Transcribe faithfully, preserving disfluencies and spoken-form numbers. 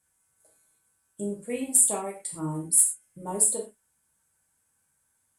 In prehistoric times, most of